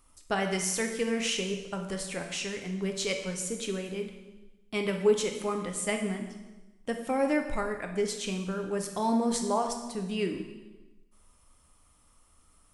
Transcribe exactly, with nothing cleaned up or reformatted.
by the circular shape of the structure in which it was situated, and of which it formed a segment, the farther part of this chamber was almost lost to view.